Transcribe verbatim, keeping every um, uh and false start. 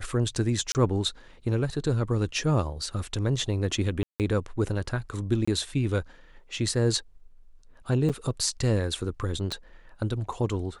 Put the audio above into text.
reference to these troubles in a letter to her brother Charles, after mentioning that she had been laid up with an attack of bilious fever, she says, "I live upstairs for the present, and am coddled